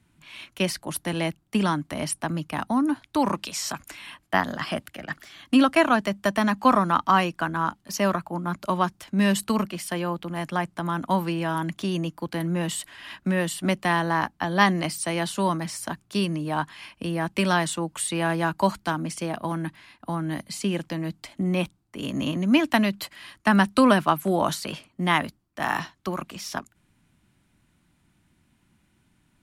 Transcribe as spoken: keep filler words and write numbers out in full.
keskustelleet tilanteesta, mikä on Turkissa tällä hetkellä. Niilo, kerroit, että tänä korona-aikana seurakunnat ovat myös Turkissa joutuneet laittamaan oviaan kiinni, kuten myös, myös me täällä lännessä ja Suomessakin. Ja, ja tilaisuuksia ja kohtaamisia on, on siirtynyt nettiin. Niin miltä nyt tämä tuleva vuosi näyttää Turkissa?